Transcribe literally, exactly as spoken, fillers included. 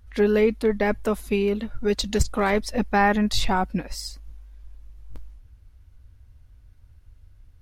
relate to depth of field, which describes apparent sharpness.